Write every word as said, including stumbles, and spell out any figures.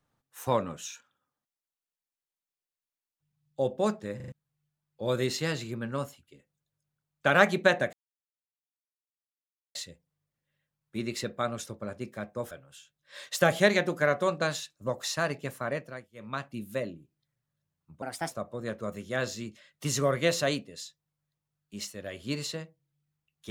Φόνος. Οπότε ο Οδυσσέας γυμνώθηκε. Ταράκι πέταξε. Πήδηξε πάνω στο πλατή κατόφαινος. Στα χέρια του κρατώντας δοξάρι και φαρέτρα γεμάτη βέλη. Μπροστά στα πόδια του αδειάζει τις γοργές αΐτες. Ύστερα γύρισε